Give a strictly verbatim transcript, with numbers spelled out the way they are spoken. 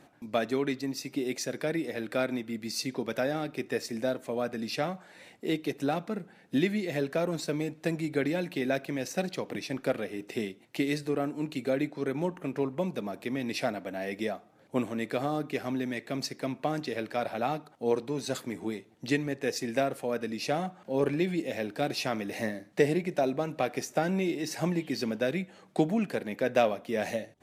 Bajaur agency के एक सरकारी एहलकार ने बीबीसी को बताया कि तहसीलदार फवाद अली शाह एक इत्तला पर लिवी एहलकारों समेत तंगी गड़ियाल के इलाके में सर्च ऑपरेशन कर रहे थे कि इस दौरान उनकी गाड़ी को रिमोट कंट्रोल बम धमाके में निशाना बनाया गया। उन्होंने कहा कि हमले में कम से कम पांच एहलकार हलाक और दो जख्मी हुए, जिनमें तहसीलदार फवाद अली शाह और लिवी एहलकार शामिल हैं। तहरीक तालिबान पाकिस्तान ने इस हमले की जिम्मेदारी कबूल करने का दावा किया है।